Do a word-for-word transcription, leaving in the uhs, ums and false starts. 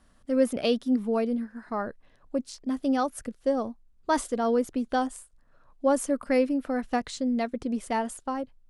There was an aching void in her heart which nothing else could fill. Must it always be thus? Was her craving for affection never to be satisfied?